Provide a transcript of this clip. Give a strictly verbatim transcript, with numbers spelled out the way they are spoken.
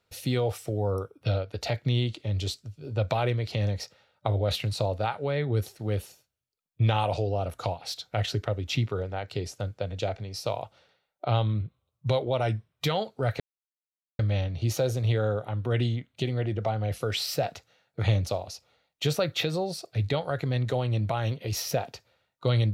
feel for the the technique and just the body mechanics of a Western saw that way with with not a whole lot of cost. Actually, probably cheaper in that case than than a Japanese saw. Um, but what I don't recommend, he says in here, I'm ready, getting ready to buy my first set of hand saws. Just like chisels, I don't recommend going and buying a set, going and